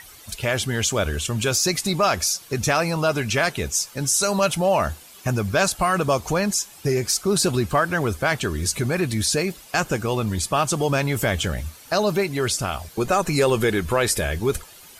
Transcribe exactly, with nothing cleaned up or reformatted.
Cashmere sweaters from just sixty bucks, Italian leather jackets, and so much more. And the best part about Quince, they exclusively partner with factories committed to safe, ethical, and responsible manufacturing. Elevate your style without the elevated price tag with